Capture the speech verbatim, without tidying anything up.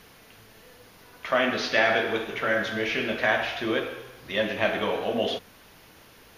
trying to stab it with the transmission attached to it. The engine had to go almost